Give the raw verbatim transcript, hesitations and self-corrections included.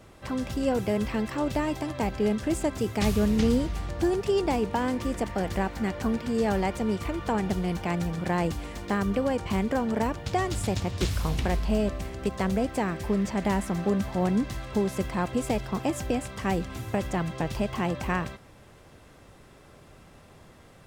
ท่องเที่ยวเดินทางเข้าได้ตั้งแต่เดือนพฤศจิกายนนี้พื้นที่ใดบ้างที่จะเปิดรับนักท่องเที่ยวและจะมีขั้นตอนดำเนินการอย่างไรตามด้วยแผนรองรับด้านเศรษฐกิจของประเทศติดตามได้จากคุณชฎาสมบูรณ์ผลผู้สื่อข่าวพิเศษของ เอส บี เอส ไทยประจำประเทศไทยค่ะ